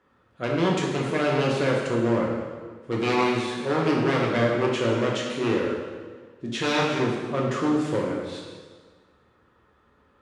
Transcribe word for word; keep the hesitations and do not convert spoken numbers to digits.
I mean to confine myself to one, for there is only one about which I much care, the charge of untruthfulness.